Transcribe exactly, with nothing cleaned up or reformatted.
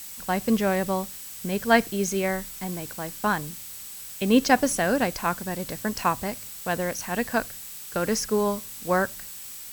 make life enjoyable, make life easier, and make life fun. In each episode, I talk about a different topic, whether it's how to cook, go to school, work,